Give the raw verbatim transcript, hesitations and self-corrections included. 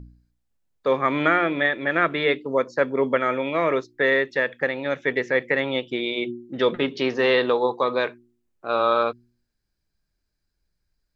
तो हम ना मैं मैं ना अभी एक व्हाट्सएप ग्रुप बना लूंगा और उस पे चैट करेंगे और फिर डिसाइड करेंगे कि जो भी चीजें लोगों को अगर